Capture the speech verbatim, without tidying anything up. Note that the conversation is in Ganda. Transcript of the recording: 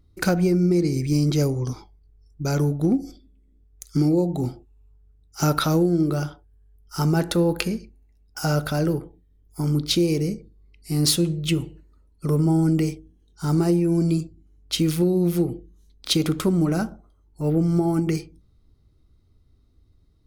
Ebika by'emmere eby'enjawulo: balugu, muwogo, akawunga, amatooke, akalo, omuceere, ensujju, lumonde, amayuuni, kivuuvu, kyetutumula, obummonde.